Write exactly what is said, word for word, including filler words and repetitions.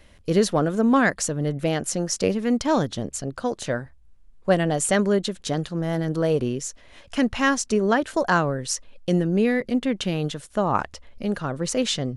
It is one of the marks of an advancing state of intelligence and culture, when an assemblage of gentlemen and ladies can pass delightful hours in the mere interchange of thought in conversation.